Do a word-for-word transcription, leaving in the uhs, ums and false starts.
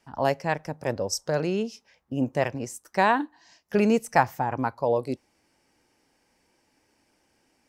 lekárka pre dospelých, internistka, klinická farmakológia.